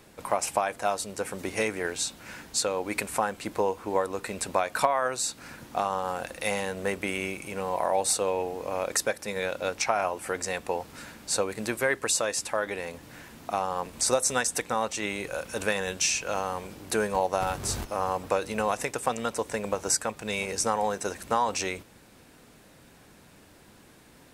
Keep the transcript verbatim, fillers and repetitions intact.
across five thousand different behaviors. So we can find people who are looking to buy cars uh, and maybe you know are also uh, expecting a, a child, for example. So we can do very precise targeting. Um, so that's a nice technology advantage, um, doing all that. Um, but you know, I think the fundamental thing about this company is not only the technology,